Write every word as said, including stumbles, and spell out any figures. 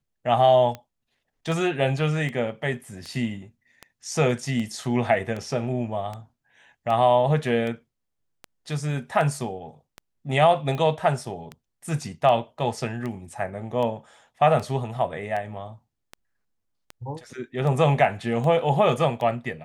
然后就是人就是一个被仔细设计出来的生物吗？然后会觉得就是探索，你要能够探索自己到够深入，你才能够发展出很好的 A I 吗？哦，就是有种这种感觉，我会我会有这种观点啊。